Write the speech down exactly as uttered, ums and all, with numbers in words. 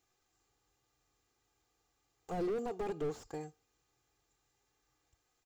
алена бардовская